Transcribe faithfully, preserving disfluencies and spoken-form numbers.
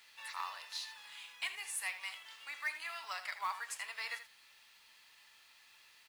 College. In this segment, we bring you a look at Wofford's innovative